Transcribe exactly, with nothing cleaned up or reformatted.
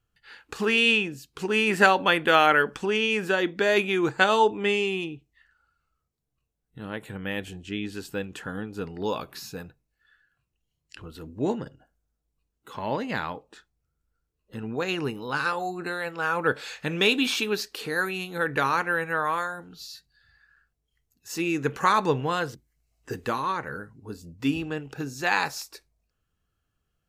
Please, please help my daughter. Please, I beg you, help me. You know, I can imagine Jesus then turns and looks, and it was a woman calling out and wailing louder and louder. And maybe she was carrying her daughter in her arms. See, the problem was the daughter was demon-possessed.